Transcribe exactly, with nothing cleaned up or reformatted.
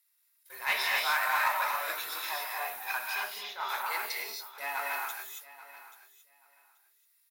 Vielleicht war er aber in Wirklichkeit ein pathetischer Agent, der